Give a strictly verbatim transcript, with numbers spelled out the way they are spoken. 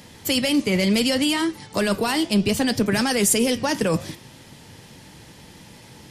y veinte del mediodía, con lo cual empieza nuestro programa del seis al cuatro.